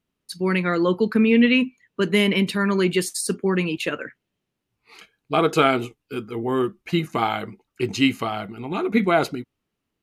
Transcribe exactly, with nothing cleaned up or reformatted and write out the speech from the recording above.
supporting our local community, but then internally just supporting each other. A lot of times the word P five and G five, and a lot of people ask me,